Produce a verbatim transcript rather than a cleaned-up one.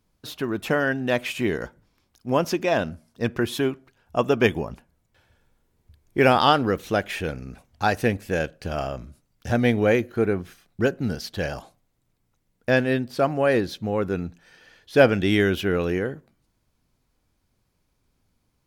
to return next year, once again in pursuit of the big one. You know, on reflection, I think that um, Hemingway could have written this tale. And in some ways, more than seventy years earlier,